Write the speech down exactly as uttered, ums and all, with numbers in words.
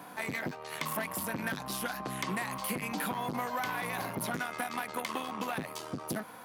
Frank Sinatra, Nat King Cole, Mariah. Turn out that Michael Bublé. Turn